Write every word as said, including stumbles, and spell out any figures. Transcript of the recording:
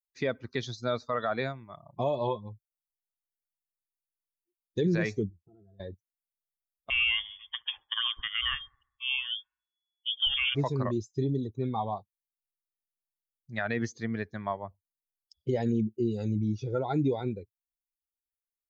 في ابلكيشنز نقدر اتفرج عليها ما- اه اه اه تعمل زي ديسكورد تتفرج عليه عادي. ابلكيشن فقرة. بيستريم الاثنين مع بعض. يعني ايه بستريم الاتنين مع بعض؟ يعني يعني بيشغلوا عندي وعندك.